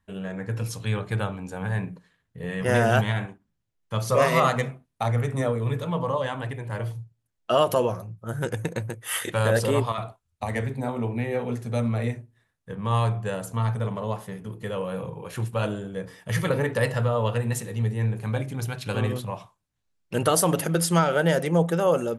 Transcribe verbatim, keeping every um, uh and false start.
النجاة الصغيرة كده من زمان. آه، أغنية قديمة ياه. يعني. اسمها فبصراحة ايه؟ عجب عجبتني أوي أغنية أما براءة، يا عم أكيد أنت عارفها. اه طبعا. ده اكيد. فبصراحة عجبتني أوي الأغنية، وقلت بقى أما إيه، اما اقعد اسمعها كده لما اروح في هدوء كده، و- واشوف بقى ال... اشوف الاغاني بتاعتها بقى، واغاني الناس القديمه دي، أنا كان بقالي كتير ما سمعتش الاغاني دي مم. بصراحه. انت اصلا بتحب تسمع اغاني قديمه وكده ولا